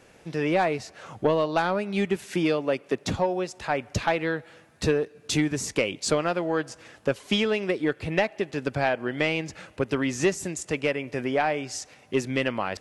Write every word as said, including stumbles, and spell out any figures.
into the ice while allowing you to feel like the toe is tied tighter to, to the skate. So in other words, the feeling that you're connected to the pad remains, but the resistance to getting to the ice is minimized.